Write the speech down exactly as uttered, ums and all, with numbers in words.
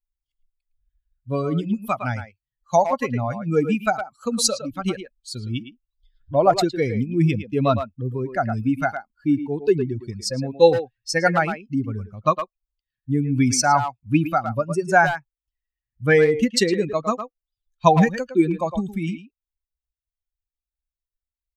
Với những mức phạt này, khó có thể nói người vi phạm không sợ bị phát hiện, xử lý. Đó là chưa kể những nguy hiểm tiềm ẩn đối với cả người vi phạm khi cố tình điều khiển xe mô tô, xe gắn máy đi vào đường cao tốc. Nhưng vì sao vi phạm vẫn diễn ra? Về thiết chế đường cao tốc, hầu hết các tuyến có thu phí